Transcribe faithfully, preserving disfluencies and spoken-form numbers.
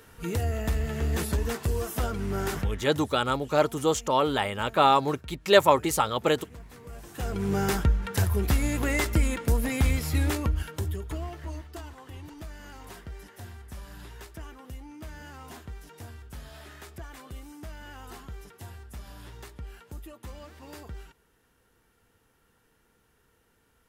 म्हज्या दुकाना मुखार तुजो स्टॉल लायनाका म्हूण कितले फावटीं सांगप रे तुका?